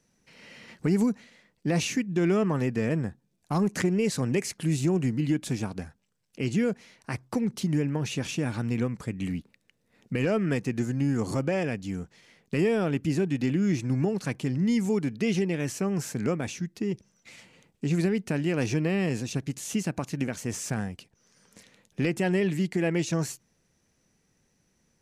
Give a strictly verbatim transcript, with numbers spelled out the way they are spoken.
Voyez-vous, la chute de l'homme en Éden a entraîné son exclusion du milieu de ce jardin. Et Dieu a continuellement cherché à ramener l'homme près de lui. Mais l'homme était devenu rebelle à Dieu. D'ailleurs, l'épisode du déluge nous montre à quel niveau de dégénérescence l'homme a chuté. Et je vous invite à lire la Genèse, chapitre six, à partir du verset cinq. « L'Éternel vit que la méchanceté